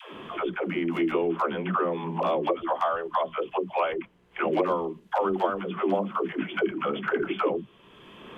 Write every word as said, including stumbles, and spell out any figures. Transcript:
This could be, do we go for an interim? Uh, what does our hiring process look like? You know, what are our requirements we want for a future city administrator? So